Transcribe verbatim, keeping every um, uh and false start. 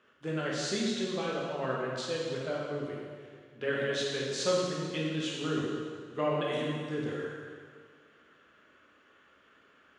Then I seized him by the arm and said without moving, "There has been something in this room, gone in thither."